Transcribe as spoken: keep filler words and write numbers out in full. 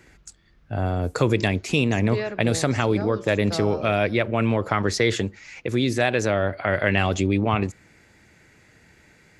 uh, COVID nineteen. I know, I know somehow we'd work that into uh, yet one more conversation. If we use that as our, our, our analogy, we wanted